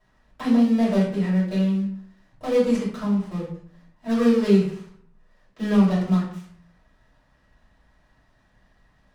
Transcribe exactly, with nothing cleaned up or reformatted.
I may never be her again, but it is a comfort, a relief to know that much.